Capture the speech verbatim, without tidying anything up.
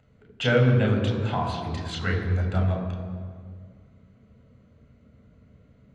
But Joe never took heartily to scraping them up.